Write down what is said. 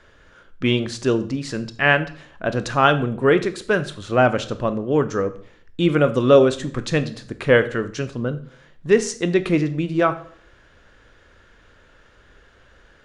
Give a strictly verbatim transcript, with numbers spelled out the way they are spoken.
Being still decent, and at a time when great expense was lavished upon the wardrobe, even of the lowest who pretended to the character of gentlemen, this indicated media